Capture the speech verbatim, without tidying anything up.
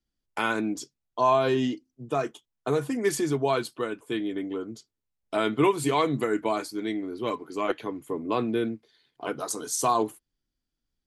and I like, and I think this is a widespread thing in England. Um, but obviously, I'm very biased within England as well because I come from London. I, that's on the south.